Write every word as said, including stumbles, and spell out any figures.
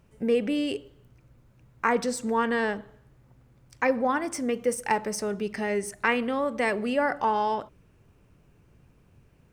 maybe I just want to, I wanted to make this episode because I know that we are all